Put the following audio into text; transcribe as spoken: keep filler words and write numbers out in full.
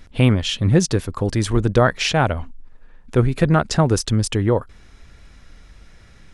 Hamish and his difficulties were the dark shadow, though he could not tell this to Mister York.